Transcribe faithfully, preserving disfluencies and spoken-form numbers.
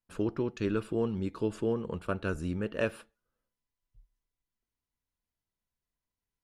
Foto, Telefon, Mikrofon und Fantasie mit F.